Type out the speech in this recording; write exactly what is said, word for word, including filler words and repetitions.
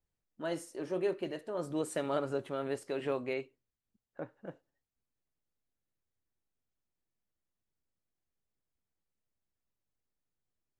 Mas eu joguei o quê? Deve ter umas duas semanas a última vez que eu joguei.